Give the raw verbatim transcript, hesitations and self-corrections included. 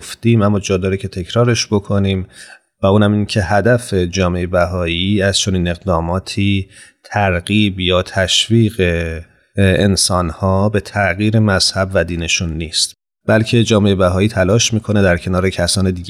گفتیم اما جا داره که تکرارش بکنیم و اونم این که هدف جامعه بهایی از چنین اقداماتی ترغیب یا تشویق انسان‌ها به تغییر مذهب و دینشون نیست، بلکه جامعه بهایی تلاش میکنه در کنار کسان دیگه